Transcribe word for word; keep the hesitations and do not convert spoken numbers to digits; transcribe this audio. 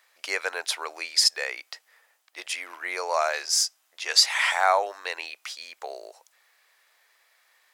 given its release date, did you realize just how many people